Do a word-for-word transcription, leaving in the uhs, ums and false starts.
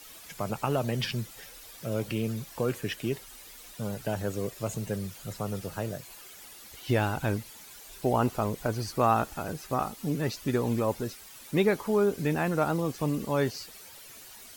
Spanne aller Menschen äh, gehen, Goldfisch geht. Äh, daher so, was sind denn, was waren denn so Highlights? Ja, also, wo anfangen? Also es war, es war echt wieder unglaublich. Mega cool, den einen oder anderen von euch